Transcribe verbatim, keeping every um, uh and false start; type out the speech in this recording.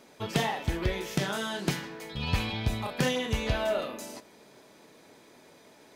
Saturation, plenty of